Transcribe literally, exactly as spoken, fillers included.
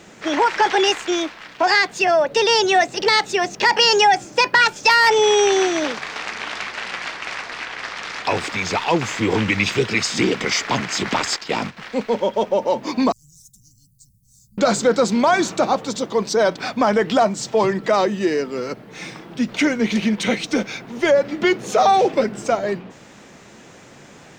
Hofkomponisten Horatio, Dellenius, Ignatius, Gabinius, Sebastian! Auf diese Aufführung bin ich wirklich sehr gespannt, Sebastian. Das wird das meisterhafteste Konzert meiner glanzvollen Karriere. Die königlichen Töchter werden bezaubernd sein.